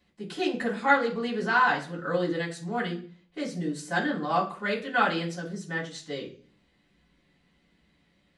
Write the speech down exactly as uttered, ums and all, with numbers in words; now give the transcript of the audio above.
The king could hardly believe his eyes when early the next morning his new son-in-law craved an audience of his majesty.